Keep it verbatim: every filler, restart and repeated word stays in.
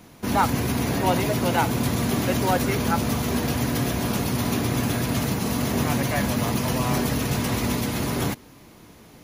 ดับตัวนี้เป็นตัวดับเป็นตัวชิปครับมาใกล้ๆผมว่า